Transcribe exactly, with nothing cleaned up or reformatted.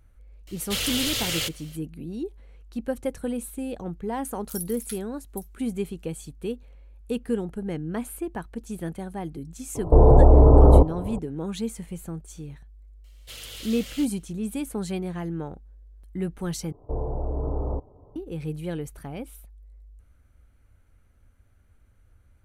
Ils sont stimulés par des petites aiguilles qui peuvent être laissées en place entre deux séances pour plus d'efficacité et que l'on peut même masser par petits intervalles de dix secondes quand une envie de manger se fait sentir. Les plus utilisés sont généralement le point chaîne et réduire le stress,